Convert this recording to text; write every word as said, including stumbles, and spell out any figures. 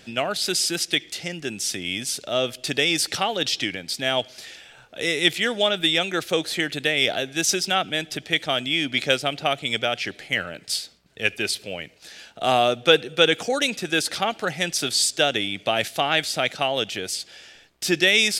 narcissistic tendencies of today's college students. Now, if you're one of the younger folks here today, this is not meant to pick on you because I'm talking about your parents at this point. Uh, but, but according to this comprehensive study by five psychologists, today's